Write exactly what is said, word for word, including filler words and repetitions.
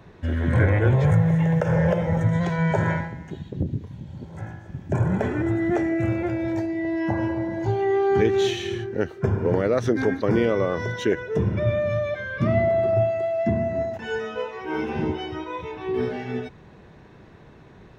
Deci, eh, vă mai las în compania la ce?